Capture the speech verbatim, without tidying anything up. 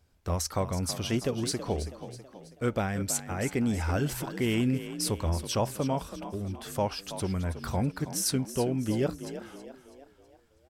Das kann ganz verschieden rauskommen. Ob einem das eigene Helfergen sogar zu schaffen macht und fast zu einem Krankheitssymptom wird,